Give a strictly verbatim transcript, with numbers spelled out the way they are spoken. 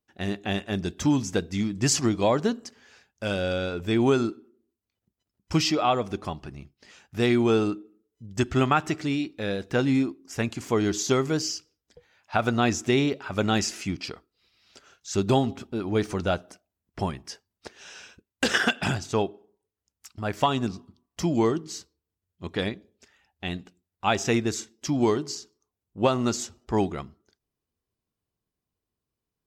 and, and, and the tools that you disregarded, uh, they will push you out of the company. They will diplomatically uh, tell you, thank you for your service. Have a nice day. Have a nice future. So don't uh, wait for that point. So my final two words, okay, and I say this two words, wellness program.